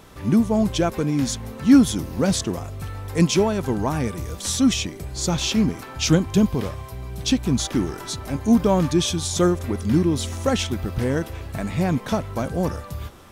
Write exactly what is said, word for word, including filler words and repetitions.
Nouveau Japanese Yuzu Restaurant. Enjoy a variety of sushi, sashimi, shrimp tempura, chicken skewers, and udon dishes served with noodles freshly prepared and hand-cut by order.